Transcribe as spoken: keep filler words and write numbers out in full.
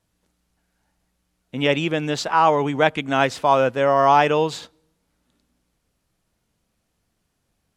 And yet even this hour we recognize, Father, that there are idols